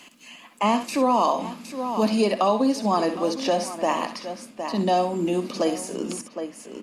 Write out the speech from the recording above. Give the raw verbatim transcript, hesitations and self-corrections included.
After all, After all, what he had always wanted was just that, just that to know new places.